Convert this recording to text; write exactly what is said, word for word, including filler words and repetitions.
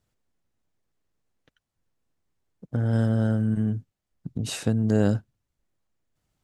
Ähm, Ich finde,